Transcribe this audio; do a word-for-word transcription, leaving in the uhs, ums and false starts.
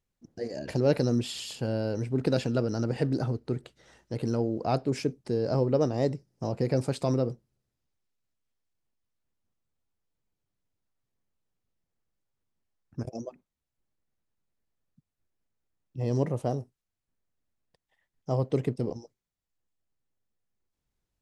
خلي بالك انا مش آه، مش بقول كده عشان لبن، انا بحب القهوه التركي. لكن لو قعدت وشربت قهوه بلبن عادي، هو كده كده مفيهاش طعم لبن. ما هي مره، هي مره فعلا. القهوه التركي بتبقى مره.